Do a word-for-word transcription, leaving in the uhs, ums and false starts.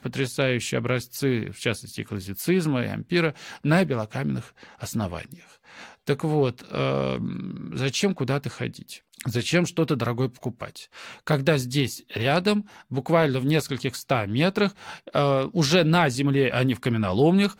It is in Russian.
потрясающие образцы, в частности, классицизма и ампира, на белокаменных основаниях. Так вот, зачем куда-то ходить? Зачем что-то дорогое покупать? Когда здесь рядом, буквально в нескольких ста метрах, уже на земле, а не в каменоломнях,